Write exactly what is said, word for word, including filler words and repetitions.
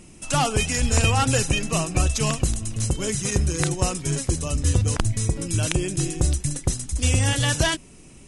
Wengine wamevimba macho, wengine wameziba midomo. Mlalini ni elebe